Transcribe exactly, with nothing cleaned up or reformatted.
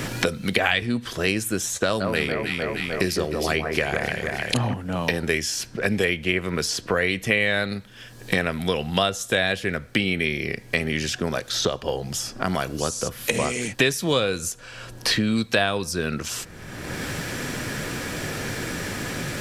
The guy who plays the cellmate oh, no, no, no. is a white, white guy. guy. Oh no! And they and they gave him a spray tan and a little mustache and a beanie, and he's just going like, "Sup, Holmes?" I'm like, "What the fuck?" Hey. This was two thousand.